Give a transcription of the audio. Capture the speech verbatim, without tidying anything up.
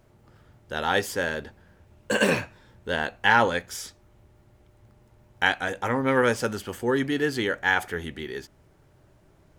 that I said that Alex, I, I, I don't remember if I said this before he beat Izzy or after he beat Izzy.